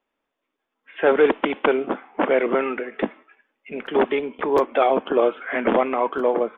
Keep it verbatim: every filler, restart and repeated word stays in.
Several people were wounded, including two of the outlaws, and one outlaw was killed.